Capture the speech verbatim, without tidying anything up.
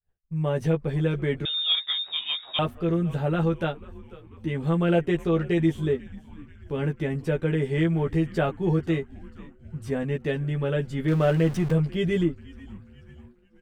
माझ्या पहिल्या बेडरूम साफ करून झाला होता तेव्हा मला ते चोरटे दिसले, पण त्यांच्याकडे हे मोठे चाकू होते ज्याने त्यांनी मला जीवे मारण्याची धमकी दिली.